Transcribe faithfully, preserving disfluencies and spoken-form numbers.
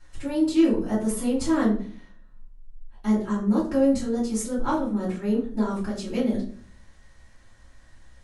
Dreamed you at the same time. And I'm not going to let you slip out of my dream now I've got you in it.